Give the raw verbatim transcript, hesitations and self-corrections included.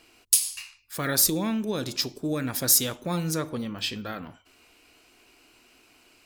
Farasi wangu alichukua nafasi ya kwanza kwenye mashindano.